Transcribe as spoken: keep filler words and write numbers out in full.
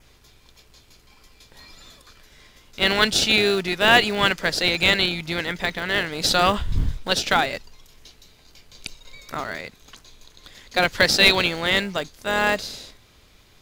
And once you do that, you want to press A again, and you do an impact on enemy. So, let's try it. Alright. Gotta press A when you land, like that.